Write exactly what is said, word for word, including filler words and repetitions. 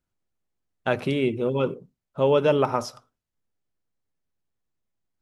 اكيد هو هو ده اللي حصل.